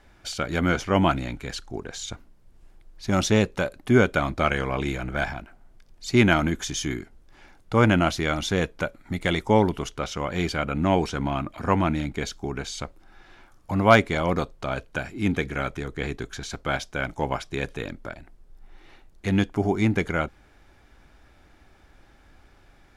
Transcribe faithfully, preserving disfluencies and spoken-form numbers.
ja myös romanien keskuudessa. Se on se, että työtä on tarjolla liian vähän. Siinä on yksi syy. Toinen asia on se, että mikäli koulutustasoa ei saada nousemaan romanien keskuudessa, on vaikea odottaa, että integraatiokehityksessä päästään kovasti eteenpäin. En nyt puhu integraatiokehityksessä.